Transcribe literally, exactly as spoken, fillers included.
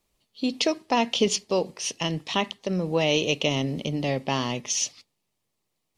He took back his books and packed them away again in their bags.